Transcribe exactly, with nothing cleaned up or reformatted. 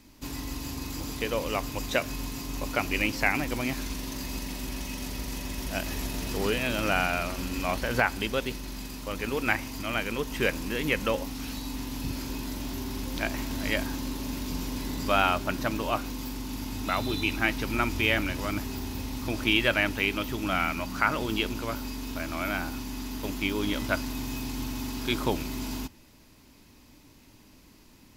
Chế độ lọc một chậm, có cảm biến ánh sáng này các bác nhé. Đấy, tối là nó sẽ giảm đi bớt đi. Còn cái nút này nó là cái nút chuyển giữa nhiệt độ. Đấy, đấy ạ. Và phần trăm độ ẩm, báo bụi mịn hai chấm năm pi em này các bạn này. Không khí giờ này em thấy nói chung là nó khá là ô nhiễm các bác, phải nói là không khí ô nhiễm thật kinh khủng.